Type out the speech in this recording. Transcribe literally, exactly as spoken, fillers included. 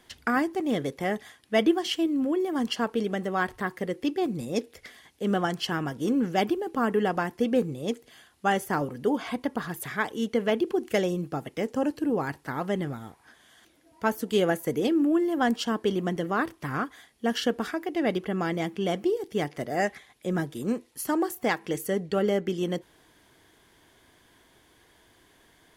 ආයතනය වෙත වැඩි වශයෙන් මූල්‍ය වංචා පිළිබඳ වාර්තා කර තිබෙන්නේත් එම වංචා මගින් වැඩිම පාඩු ලබා තිබෙන්නේත් වයස අවුරුදු හැටපහ සහ ඊට වැඩි පුද්ගලයින් බවට තොරතුරු වාර්තා වනවා. පසුගිය වසරේ මූල්‍ය වංචා පිළිබඳ වාර්තා ලක්ෂ පහකට වැඩි ප්‍රමාණයක් ලැබී ඇති අතර එමගින් සමස්තයක් ලෙස ඩොලර් බිලියන